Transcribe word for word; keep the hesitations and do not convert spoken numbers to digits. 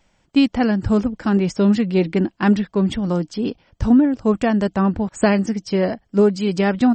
Di talan tolup kandi somri gergin amrik gomchong loji, tomer lobchan da tangpo sarnzik chi loji jabjong